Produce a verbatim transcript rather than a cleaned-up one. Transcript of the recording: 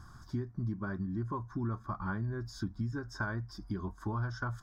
hielten die beiden Liverpooler Vereine zu dieser Zeit ihre Vorherrschaft